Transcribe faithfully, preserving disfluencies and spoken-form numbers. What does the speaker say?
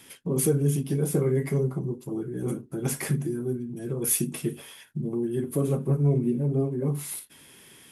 O sea, ni siquiera sabría cómo, cómo podría adaptar las cantidades de dinero, así que me voy a ir por la más mundial, ¿no? Yo.